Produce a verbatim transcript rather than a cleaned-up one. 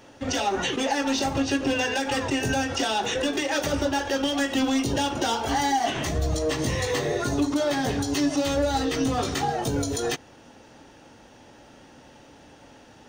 We aim a shop and shoot till I look at till lunch. To be a person at the moment we stop that. It's alright,